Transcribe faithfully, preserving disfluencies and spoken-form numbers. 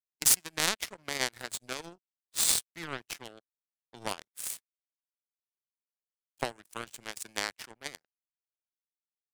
You see, the natural man has no spiritual life. Paul refers to him as the natural man.